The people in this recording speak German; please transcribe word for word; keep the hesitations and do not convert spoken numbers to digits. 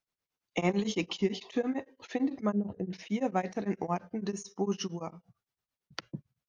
Ähnliche Kirchtürme findet man noch in vier weiteren Orten des Baugeois.